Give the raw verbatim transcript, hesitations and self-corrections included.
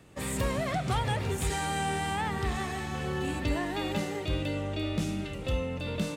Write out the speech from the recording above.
Bana güzel gider.